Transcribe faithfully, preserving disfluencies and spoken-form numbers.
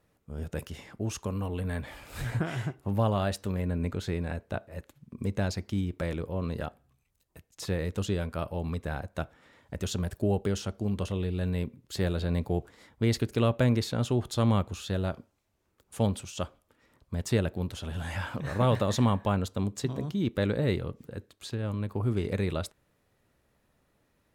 jotenkin uskonnollinen valaistuminen niin kuin siinä, että, että mitä se kiipeily on ja että se ei tosiaankaan ole mitään, että, että jos sä menet Kuopiossa kuntosalille, niin siellä se niin kuin viisikymmentä kiloa penkissä on suht sama kuin siellä Fontsussa. Meet siellä kuntosalilla ja rauta on saman painosta, mutta sitten kiipeily ei ole, että se on niin kuin hyvin erilaista.